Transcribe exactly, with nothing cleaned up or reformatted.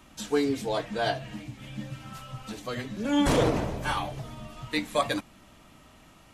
swings like that. Just fucking, ow. Big fucking